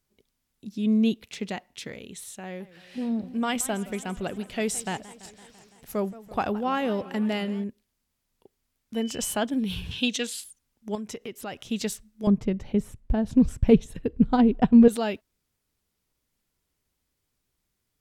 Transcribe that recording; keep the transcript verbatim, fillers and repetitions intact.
unique trajectory. So mm. my son, for example, like we co-slept for quite a while, and then then just suddenly he just wanted, it's like he just wanted his personal space at night and was like,